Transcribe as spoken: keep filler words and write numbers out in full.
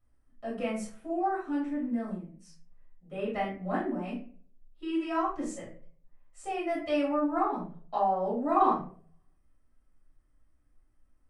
Against four hundred millions, they bent one way, he the opposite, saying that they were wrong, all wrong.